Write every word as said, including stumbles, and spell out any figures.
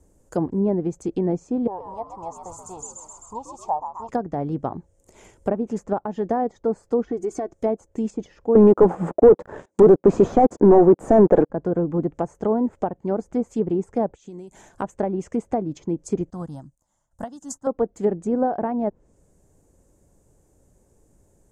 Ненависти и насилия нет места здесь, не сейчас, ни когда-либо. Правительство ожидает, что сто шестьдесят пять тысяч школьников в год будут посещать новый центр, который будет построен в партнерстве с еврейской общиной австралийской столичной территории. Правительство подтвердило ранее